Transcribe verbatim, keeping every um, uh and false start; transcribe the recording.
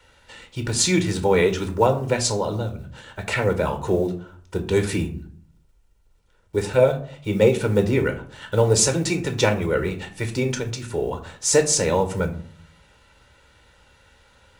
He pursued his voyage with one vessel alone, a caravel called the Dauphine. With her he made for Madeira, and on the seventeenth of January, fifteen twenty-four, set sail from a